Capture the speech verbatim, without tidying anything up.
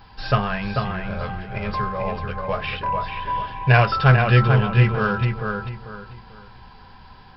signs have answered all of the questions. Now it's time to dig a little deeper.